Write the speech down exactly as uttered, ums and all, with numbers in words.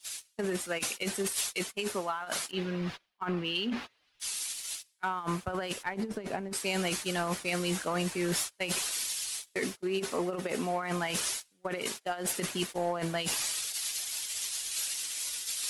because it's like it's just it takes a lot of, even on me. Um, but like I just like understand like, you know, families going through like their grief a little bit more and like what it does to people and like